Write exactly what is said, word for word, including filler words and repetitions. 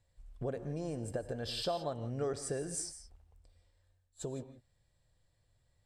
what it means that the neshama nurses. So we